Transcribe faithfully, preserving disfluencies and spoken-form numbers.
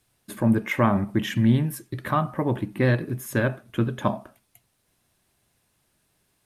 from the trunk, which means it can't probably get its sap to the top.